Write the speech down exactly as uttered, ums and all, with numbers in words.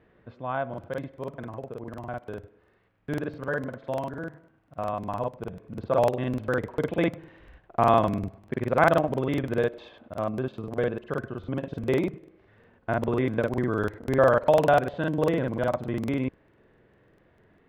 this live on Facebook, and I hope that we don't have to do this very much longer. Um, I hope that this all ends very quickly, um, because I don't believe that um, this is the way that church was meant to be. I believe that we were we are a called out assembly, and we ought to be meeting